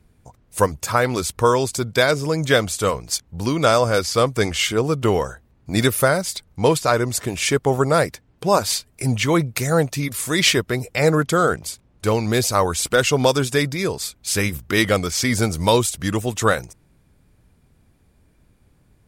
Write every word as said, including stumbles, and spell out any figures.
From timeless pearls to dazzling gemstones, Blue Nile has something she'll adore. Need it fast? Most items can ship overnight. Plus, enjoy guaranteed free shipping and returns. Don't miss our special Mother's Day deals. Save big on the season's most beautiful trends.